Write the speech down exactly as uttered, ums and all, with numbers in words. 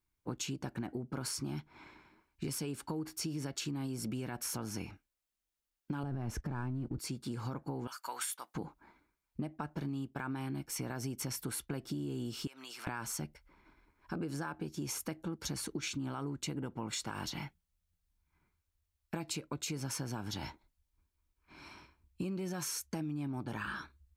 Očí tak neúprosně, že se jí v koutcích začínají sbírat slzy. Na levé skráni ucítí horkou vlhkou stopu. Nepatrný pramének si razí cestu z pletí jejich jemných vrásek, aby v zápětí stekl přes ušní lalůček do polštáře. Radši oči zase zavře. Jindy zas temně modrá.